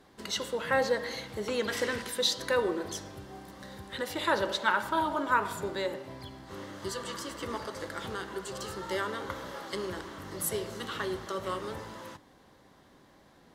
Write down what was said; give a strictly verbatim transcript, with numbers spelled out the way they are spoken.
كيشوفوا حاجه هذه مثلا كيفاش تكونت، احنا في حاجه باش نعرفوها ونعرفوا بها. لي زوبجيكتيف كيما قلت لك، احنا لوبجيكتيف نتاعنا ان نساهم من حي التضامن